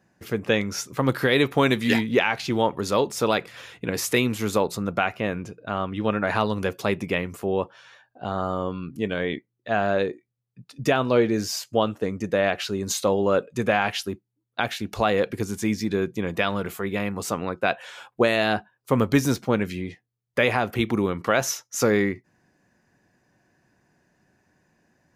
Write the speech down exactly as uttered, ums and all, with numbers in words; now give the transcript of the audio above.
different things from a creative point of view. Yeah. You actually want results. So like, you know, Steam's results on the back end, um, you want to know how long they've played the game for. Um, you know, uh, download is one thing. Did they actually install it? Did they actually actually play it? Because it's easy to, you know, download a free game or something like that, where from a business point of view, they have people to impress. So